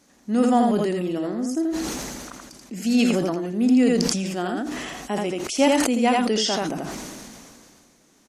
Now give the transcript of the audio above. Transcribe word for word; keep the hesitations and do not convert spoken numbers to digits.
Novembre deux mille onze. Vivre dans le milieu divin avec Pierre Teilhard de Chardin.